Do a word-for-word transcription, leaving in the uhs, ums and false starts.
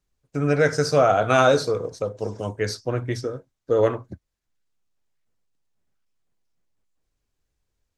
tener acceso a nada de eso, o sea, por lo que se supone que hizo. Pero bueno,